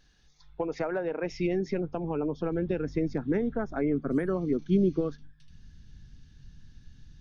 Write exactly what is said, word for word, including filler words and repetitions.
Cuando se habla de residencia no estamos hablando solamente de residencias médicas, hay enfermeros, bioquímicos,